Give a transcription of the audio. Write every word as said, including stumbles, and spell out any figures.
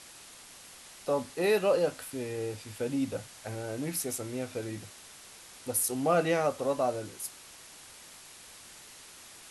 طب ايه رأيك في في فريدة؟ انا نفسي اسميها فريدة، بس امها ليها اعتراض على الاسم.